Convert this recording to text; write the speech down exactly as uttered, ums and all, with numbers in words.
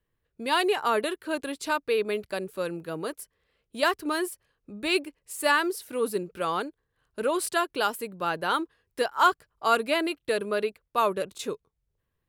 میانہِ آرڈرُٕ خٲطرٕ چھا پیمیٚنٹ کنفٔرم گٔمٕژ یتھ مَنٛز بِگ سیمز فرٛوزٕن پرٛان روسٹا کلاسِک بادام تہٕ اکھ آرگینِک ٹٔرمٔرک پوڈر چھ؟